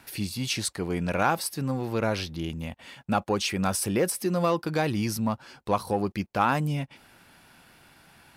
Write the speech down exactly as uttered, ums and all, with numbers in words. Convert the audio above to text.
физического и нравственного вырождения, на почве наследственного алкоголизма, плохого питания